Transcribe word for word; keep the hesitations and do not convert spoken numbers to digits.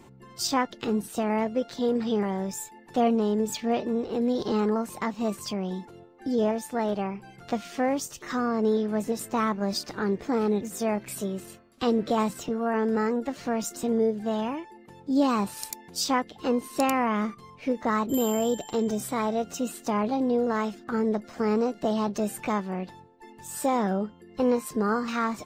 Chuck and Sarah became heroes, their names written in the annals of history. Years later, the first colony was established on planet Xerxes, and guess who were among the first to move there? Yes, Chuck and Sarah, who got married and decided to start a new life on the planet they had discovered. So, in a small house